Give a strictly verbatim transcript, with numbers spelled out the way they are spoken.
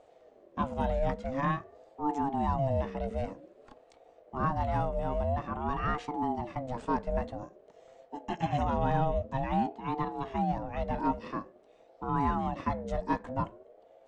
أفضليتها وجود يوم النحر فيها. وهذا اليوم يوم النحر هو العاشر من ذي الحجة خاتمتها، وهو يوم العيد، عيد الضحية وعيد الأضحى، وهو يوم الحج الأكبر.